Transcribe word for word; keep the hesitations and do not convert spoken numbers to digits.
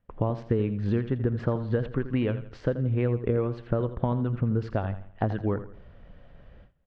Whilst they exerted themselves desperately, a sudden hail of arrows fell upon them from the sky, as it were.